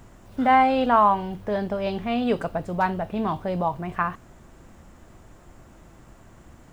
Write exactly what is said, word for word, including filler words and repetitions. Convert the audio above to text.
ได้ลองเตือนตัวเองให้อยู่กับปัจจุบันแบบที่หมอเคยบอกไหมคะ